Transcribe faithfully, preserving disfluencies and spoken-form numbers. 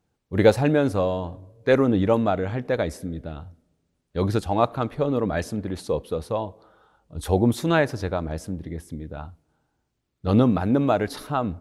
우리가 살면서 때로는 이런 말을 할 때가 있습니다. 여기서 정확한 표현으로 말씀드릴 수 없어서 조금 순화해서 제가 말씀드리겠습니다. 너는 맞는 말을 참